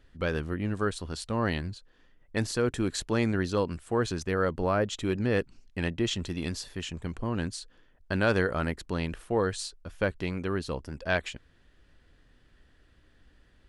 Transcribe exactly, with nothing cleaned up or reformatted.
by the universal historians, and so to explain the resultant forces they were obliged to admit, in addition to the insufficient components, another unexplained force affecting the resultant action.